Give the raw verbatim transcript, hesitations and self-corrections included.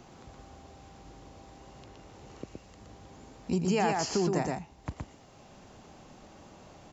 Иди отсюда!